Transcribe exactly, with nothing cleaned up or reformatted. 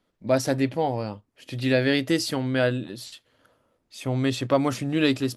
Bah, ça dépend en vrai, hein. Je te dis la vérité, si on met, à l- si on met, je sais pas, moi je suis nul avec les